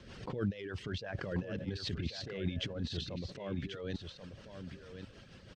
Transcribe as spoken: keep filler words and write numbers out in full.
coordinator for Zach Arnett, Mississippi State. He joins us on the Farm Bureau.